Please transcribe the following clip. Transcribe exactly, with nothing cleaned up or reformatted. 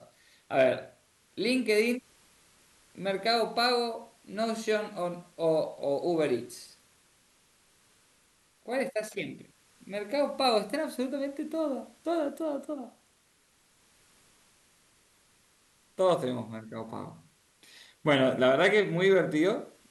A ver, LinkedIn, Mercado Pago, Notion o, o- o Uber Eats. ¿Cuál está siempre? Mercado Pago, está en absolutamente todo. Todo, todo, todo. Todos tenemos Mercado Pago. Bueno, la verdad que es muy divertido.